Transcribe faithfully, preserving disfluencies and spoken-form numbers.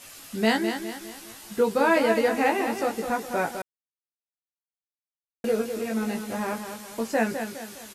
Men då började jag här och sa till pappa upp Lena och Anette här. Och sen